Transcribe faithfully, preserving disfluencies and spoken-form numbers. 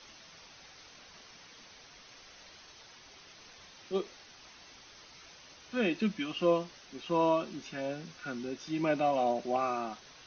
我对，就比如说你说以前肯德基、麦当劳，哇，